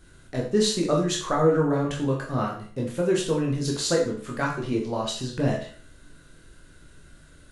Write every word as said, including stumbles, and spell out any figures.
At this the others crowded around to look on, and Featherstone in his excitement forgot that he had lost his bed.